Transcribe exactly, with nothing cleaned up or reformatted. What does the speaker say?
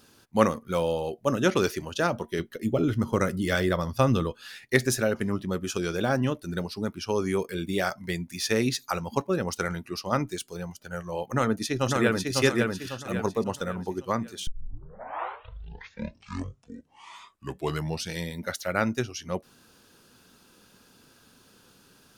Bueno, lo, bueno, ya os lo decimos ya, porque igual es mejor ya ir avanzándolo. Este será el penúltimo episodio del año. Tendremos un episodio el día veintiséis. A lo mejor podríamos tenerlo incluso antes. Podríamos tenerlo... Bueno, el veintiséis no, no sería el veintisiete. No, el veintiséis, no, a lo mejor podemos tenerlo un poquito antes. Lo podemos encastrar antes o si no...